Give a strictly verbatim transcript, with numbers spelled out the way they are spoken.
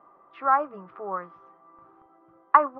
driving force. I